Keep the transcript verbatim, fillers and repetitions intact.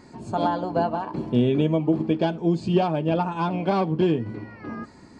Selalu Bapak. Ini membuktikan usia hanyalah angka, Bude.